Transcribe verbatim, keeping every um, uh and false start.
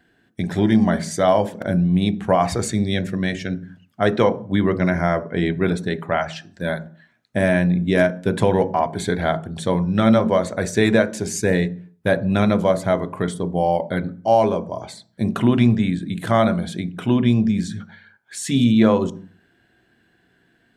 including myself and me processing the information, I thought we were going to have a real estate crash then. And yet the total opposite happened. So none of us, I say that to say that none of us have a crystal ball, and all of us, including these economists, including these C E Os,